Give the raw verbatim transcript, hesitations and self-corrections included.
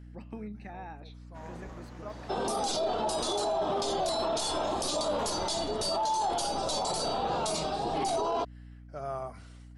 throwing cash because it was uh